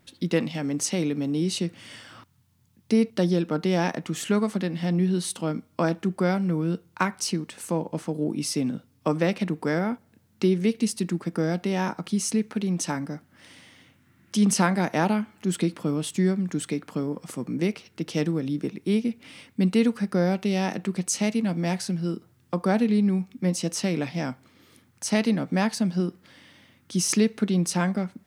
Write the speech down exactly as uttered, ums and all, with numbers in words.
i den her mentale manege. Det, der hjælper, det er, at du slukker for den her nyhedsstrøm, og at du gør noget aktivt for at få ro i sindet. Og hvad kan du gøre? Det vigtigste, du kan gøre, det er at give slip på dine tanker. Dine tanker er der. Du skal ikke prøve at styre dem. Du skal ikke prøve at få dem væk. Det kan du alligevel ikke. Men det, du kan gøre, det er, at du kan tage din opmærksomhed, og gør det lige nu, mens jeg taler her. Tag din opmærksomhed. Giv slip på dine tanker.